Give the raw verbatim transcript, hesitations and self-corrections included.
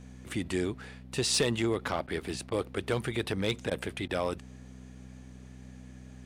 if you do, to send you a copy of his book. But don't forget to make that fifty dollars